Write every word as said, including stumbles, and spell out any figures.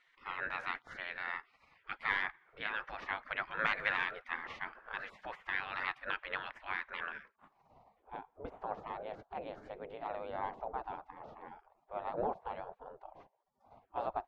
ezekféle, akár ilyen naposak, hogy a megvilágítása, ez is pusztán lehet, hogy napi nyolc órát nem lehet. A biztonsági és egészségügyi előírások betartása, főleg most nagyon fontos. Azokat